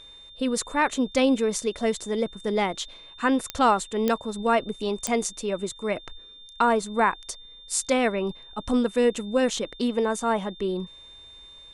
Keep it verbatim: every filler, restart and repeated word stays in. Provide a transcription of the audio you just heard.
He was crouching dangerously close to the lip of the ledge, hands clasped and knuckles white with the intensity of his grip, eyes rapt, staring, upon the verge of worship even as I had been.